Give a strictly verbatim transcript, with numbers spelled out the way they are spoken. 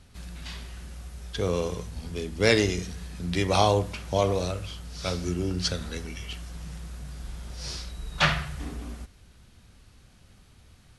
to be very devout followers of the rules and regulations.